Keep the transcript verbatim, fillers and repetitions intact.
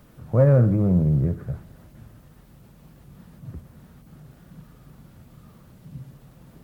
Where are giving injection?